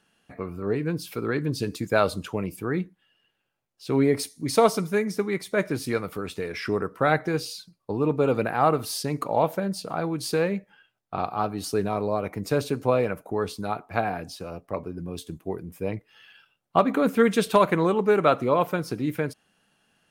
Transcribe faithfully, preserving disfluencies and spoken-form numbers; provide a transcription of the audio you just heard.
of the Ravens for the Ravens in two thousand twenty-three. So we ex- we saw some things that we expected to see on the first day: a shorter practice, a little bit of an out of sync offense, I would say. Uh, obviously, not a lot of contested play, and of course, not pads. Uh, probably the most important thing. I'll be going through just talking a little bit about the offense, the defense,